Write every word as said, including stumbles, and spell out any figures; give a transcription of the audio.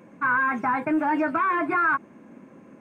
डाल्टनगंज बाजार